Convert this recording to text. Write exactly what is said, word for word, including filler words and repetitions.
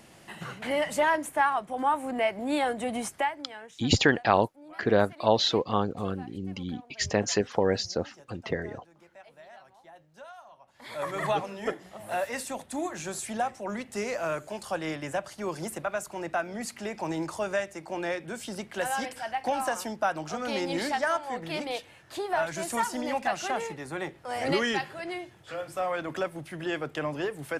Jérém Star, pour moi, vous n'êtes ni un dieu du stade, ni un Eastern elk could have also hung on in the extensive forests of Ontario. Me voir nu euh, et surtout je suis là pour lutter euh, contre les, les a priori. C'est pas parce qu'on n'est pas musclé, qu'on est une crevette et qu'on est de physique classique qu'on ne s'assume pas. Donc je okay, me mets nu, il y a un public. Okay, qui va euh, je suis ça, aussi mignon qu'un chat, je suis désolé. Ouais. Louis, pas connu. Ça, ouais, donc là vous publiez votre calendrier, vous faites